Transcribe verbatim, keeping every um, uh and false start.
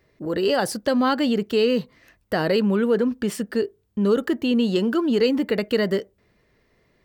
ஒரே அசுத்தமாக இருக்கே. தரை முழுவதும் பிசுக்கு, நொறுக்குத் தீனி எங்கும் இரைந்து கிடக்கிறது.